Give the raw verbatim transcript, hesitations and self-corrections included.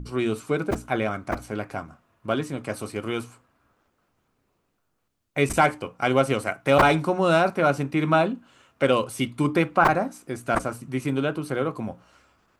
ruidos fuertes a levantarse de la cama, ¿vale? Sino que asocie ruidos... Exacto, algo así, o sea, te va a incomodar, te va a sentir mal, pero si tú te paras, estás así- diciéndole a tu cerebro como,